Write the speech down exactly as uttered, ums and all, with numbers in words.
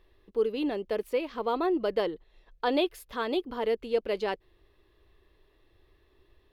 पूर्वी नंतरचे हवामान बदल अनेक स्थानिक भारतीय प्रजातींना